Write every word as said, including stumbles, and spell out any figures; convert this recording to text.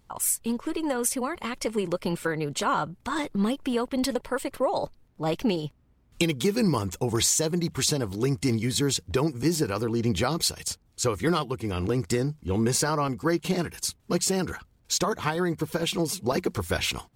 else, including those who aren't actively looking for a new job, but might be open to the perfect role, like me. In a given month, over seventy percent of LinkedIn users don't visit other leading job sites. So if you're not looking on LinkedIn, you'll miss out on great candidates, like Sandra. Start hiring professionals like a professional.